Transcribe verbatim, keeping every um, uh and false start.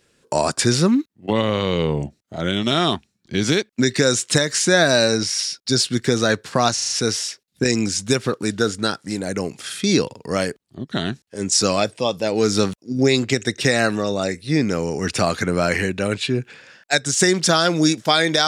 autism. Whoa. I didn't know. Is it? Because text says, just because I process things differently does not mean I don't feel, right? Okay. And so I thought that was a wink at the camera, like, you know what we're talking about here, don't you? At the same time, we find out